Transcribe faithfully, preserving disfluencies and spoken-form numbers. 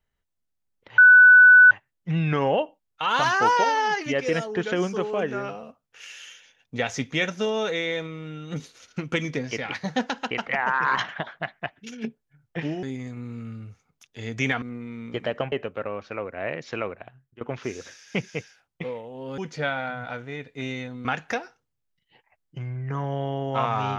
No, tampoco. ¡Ah! Me Ya queda tienes tu una segundo fallo. sola. Ya, si pierdo, em, ¿Qué penitencia. te, qué te, ah, Uh, em, eh, dinam- que está completo, pero se logra, ¿eh? Se logra. Yo confío. Oh, escucha, a ver, eh, ¿marca? No, amigo.